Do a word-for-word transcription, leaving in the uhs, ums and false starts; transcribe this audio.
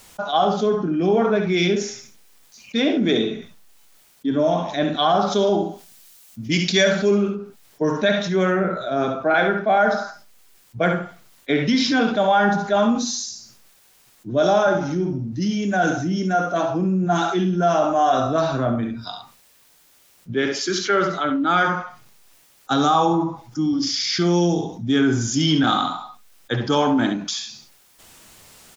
also to lower the gas, same way, you know, and also be careful, protect your uh, private parts, but additional command comes, وَلَا يُبْدِينَ زِينَتَهُنَّ إِلَّا مَا ظَهْرَ مِنْهَا. That sisters are not allowed to show their zina, adornment,